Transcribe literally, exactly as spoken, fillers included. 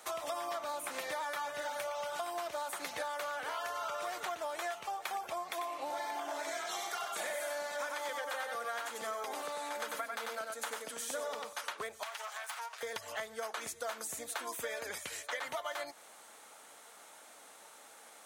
And your wisdom seems to fail. Get it, Baba,